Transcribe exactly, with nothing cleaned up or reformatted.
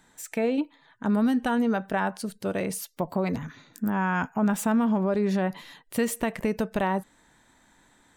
a momentálne má prácu, v ktorej je spokojná. A ona sama hovorí, že cesta k tejto práci